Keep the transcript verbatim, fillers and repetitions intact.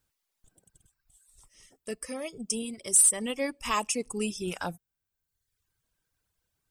The current dean is Senator Patrick Leahy of